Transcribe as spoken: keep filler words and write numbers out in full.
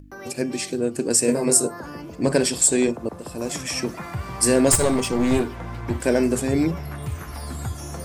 ما تحبش كده، تبقى سايبها مثلا مكنة شخصية ما تدخلهاش في الشغل، زي مثلا مشاوير والكلام ده، فاهمني؟